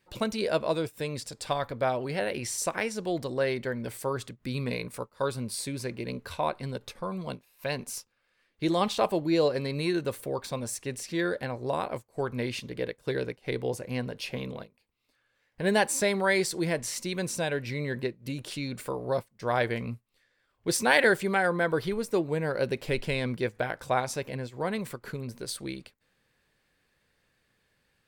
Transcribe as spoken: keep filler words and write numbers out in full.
Plenty of other things to talk about. We had a sizable delay during the first B main for Carson Souza getting caught in the turn one fence. He launched off a wheel and they needed the forks on the skid steer and a lot of coordination to get it clear of the cables and the chain link. And in that same race, we had Steven Snyder Junior get D Q'd for rough driving. With Snyder, if you might remember, he was the winner of the K K M Give Back Classic and is running for Kunz this week.